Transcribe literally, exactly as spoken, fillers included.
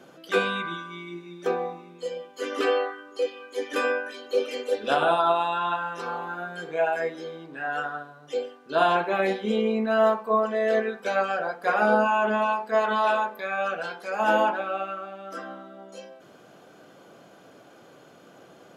길이 La gallina, la gallina con el cara, cara, cara, cara, cara.